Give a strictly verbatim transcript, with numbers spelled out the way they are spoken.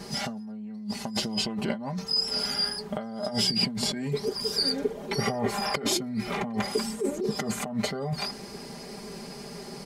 how my young consoles are getting on. Uh, as you can see, the half piston of the fantail